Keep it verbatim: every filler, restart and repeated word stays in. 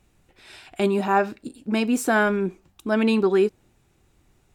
and you have maybe some limiting beliefs,